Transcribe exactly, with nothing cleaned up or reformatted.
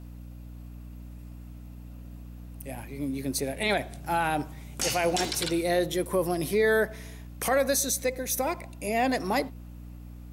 Yeah, you can, you can see that. Anyway, um, if I went to the edge equivalent here, part of this is thicker stock, and it might